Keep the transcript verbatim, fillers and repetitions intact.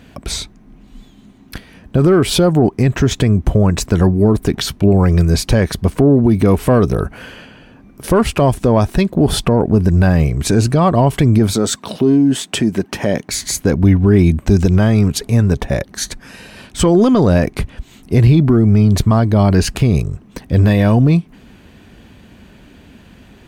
Now, there are several interesting points that are worth exploring in this text before we go further. First off, though, I think we'll start with the names, as God often gives us clues to the texts that we read through the names in the text. So Elimelech in Hebrew means my God is king, and Naomi